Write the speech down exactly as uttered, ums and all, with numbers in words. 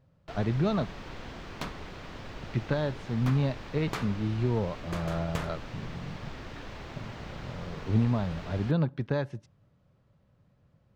А ребенок питается не этим ее э, вниманием, а ребенок питается